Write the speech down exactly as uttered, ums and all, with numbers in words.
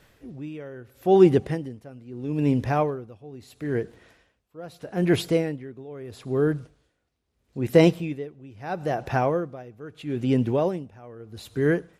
we are fully dependent on the illuminating power of the Holy Spirit for us to understand your glorious word. We thank you that we have that power by virtue of the indwelling power of the Spirit.